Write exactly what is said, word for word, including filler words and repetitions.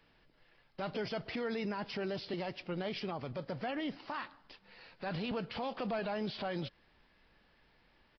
that there's a purely naturalistic explanation of it. But the very fact that he would talk about Einstein's